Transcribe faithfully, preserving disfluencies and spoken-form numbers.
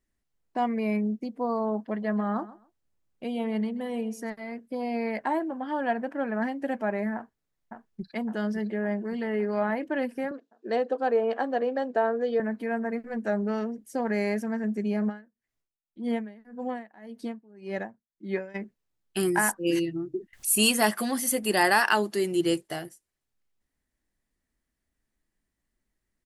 también tipo por llamada. Ella viene y me dice que, ay, vamos a hablar de problemas entre pareja. Entonces yo vengo y le digo, ay, pero es que le tocaría andar inventando y yo no quiero andar inventando sobre eso, me sentiría mal. Y ella me dijo como de, ay, quien pudiera. Y yo de, En ah, serio. Sí, sabes como si se tirara autoindirectas.